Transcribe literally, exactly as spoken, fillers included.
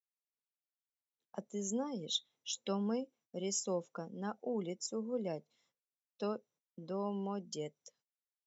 А ты знаешь, что мы рисовка на улицу гулять то домодед